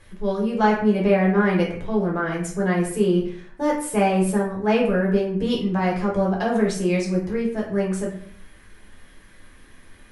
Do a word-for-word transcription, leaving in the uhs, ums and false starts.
Well, you'd like me to bear in mind at the polar mines when I see, let's say, some laborer being beaten by a couple of overseers with three-foot lengths of